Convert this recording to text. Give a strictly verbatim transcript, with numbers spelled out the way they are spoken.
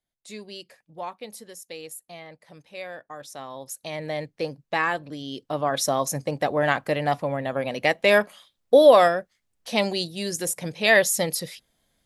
do we c- walk into the space and compare ourselves and then think badly of ourselves and think that we're not good enough and we're never going to get there? Or can we use this comparison to